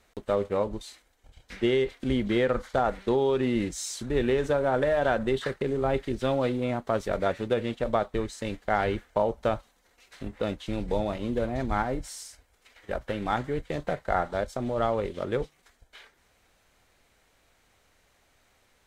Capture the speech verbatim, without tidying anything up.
botar os jogos de Libertadores. Beleza, galera? Deixa aquele likezão aí, hein, rapaziada? Ajuda a gente a bater os cem k aí. Falta um tantinho bom ainda, né? Mas já tem mais de oitenta k. Dá essa moral aí, valeu?